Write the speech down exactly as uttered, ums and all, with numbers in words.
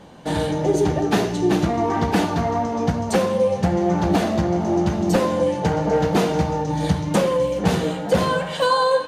Is it okay to Daddy, Daddy, Daddy, don't hold